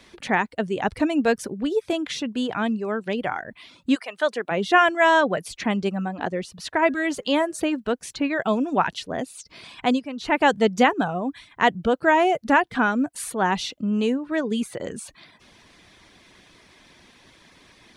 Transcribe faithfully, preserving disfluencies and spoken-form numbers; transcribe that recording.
track of the upcoming books we think should be on your radar. You can filter by genre, what's trending among other subscribers, and save books to your own watch list. And you can check out the demo at bookriot.com slash new releases.